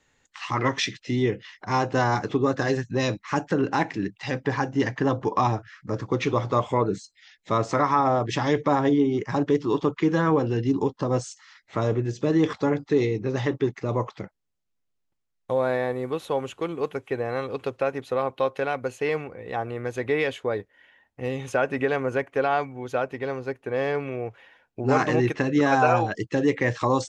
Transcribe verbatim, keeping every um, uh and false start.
تتحركش كتير، قاعدة طول الوقت عايزة تنام، حتى الأكل بتحب حد يأكلها ببقها، ما تاكلش لوحدها خالص. فصراحة مش عارف بقى هي هل بقية القطط كده ولا دي القطة بس. فبالنسبة لي اخترت إن أنا أحب الكلاب أكتر. هو يعني بص، هو مش كل القطط كده. يعني انا القطه بتاعتي بصراحه بتقعد تلعب، بس هي م- يعني مزاجيه شويه. هي ساعات يجي لها مزاج تلعب، وساعات يجي لها مزاج تنام و... لا وبرضه ممكن تنام التانية، لوحدها. التانية كانت خلاص